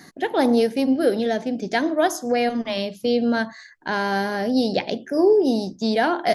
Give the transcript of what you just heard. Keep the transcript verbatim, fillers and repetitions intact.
Rất là nhiều phim, ví dụ như là phim Thị trấn Roswell này, phim ờ, cái gì giải cứu gì gì đó.